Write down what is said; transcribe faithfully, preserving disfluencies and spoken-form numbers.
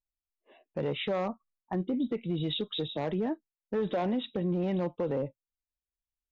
Per això, en temps de crisi successòria, les dones prenien el poder.